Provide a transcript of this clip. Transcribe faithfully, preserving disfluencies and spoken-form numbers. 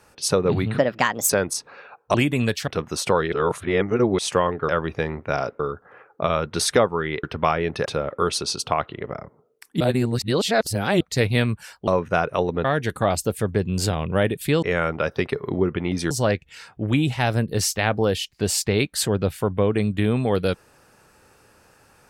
so that mm-hmm. we could have gotten a sense of leading the trend of the story. Or the Ambita was stronger, everything that her uh, discovery to buy into to Ursus is talking about. But he to him of that element charge across the forbidden zone, right? It feels, and I think it would have been easier. It's like we haven't established the stakes or the foreboding doom or the